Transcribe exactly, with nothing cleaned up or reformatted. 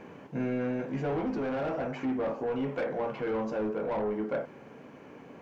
Mm, if you're going to another country but only pack one carry-on size bag, what will you pack?